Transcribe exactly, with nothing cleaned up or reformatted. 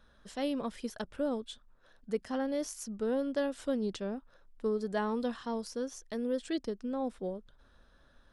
Fame of his approach, the colonists burned their furniture, pulled down their houses, and retreated northward.